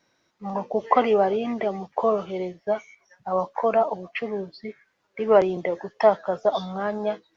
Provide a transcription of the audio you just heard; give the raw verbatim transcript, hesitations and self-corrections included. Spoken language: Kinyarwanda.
ngo kuko ribarinda mu korohereza abakora ubucuruzi ribarinda gutakaza umwanya